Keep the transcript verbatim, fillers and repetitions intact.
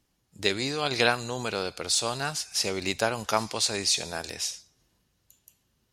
Debido al gran número de personas, se habilitaron campos adicionales.